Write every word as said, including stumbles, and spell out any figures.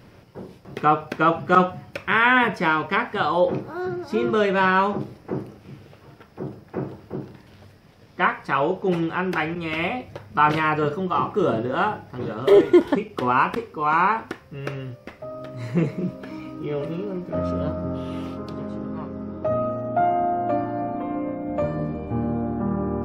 Cộc cộc cộc. À, chào các cậu. Xin mời vào. Các cháu cùng ăn bánh nhé. Vào nhà rồi không gõ cửa nữa. Thằng Dở hơi thích quá, thích quá. Ừ. Nhiều nghĩ hơn cho sữa.